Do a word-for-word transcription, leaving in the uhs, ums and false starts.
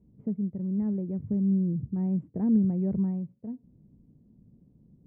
es interminable, ella fue mi maestra, mi mayor maestra.